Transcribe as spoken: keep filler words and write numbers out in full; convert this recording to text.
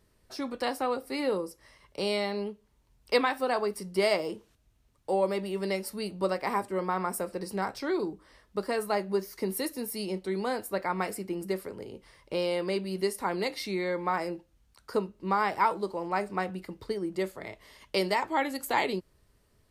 True, but that's how it feels. And it might feel that way today or maybe even next week, but like I have to remind myself that it's not true, because like with consistency in three months, like I might see things differently, and maybe this time next year my com- my outlook on life might be completely different, and that part is exciting.